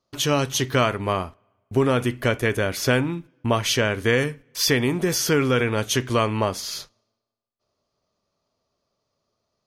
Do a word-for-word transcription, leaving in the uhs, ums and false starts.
açığa çıkarma. Buna dikkat edersen, mahşerde senin de sırların açıklanmaz.